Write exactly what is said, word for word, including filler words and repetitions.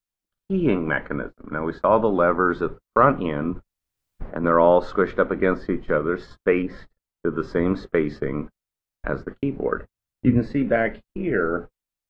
keying mechanism. Now we saw the levers at the front end, and they're all squished up against each other, spaced to the same spacing as the keyboard. You can see back here